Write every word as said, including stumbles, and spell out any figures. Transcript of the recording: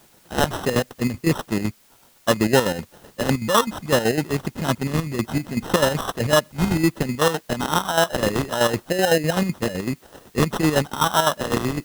asset in the history of the world. And Base Gold is the company that you can trust to help you convert an I R A or a four oh one K into an I R A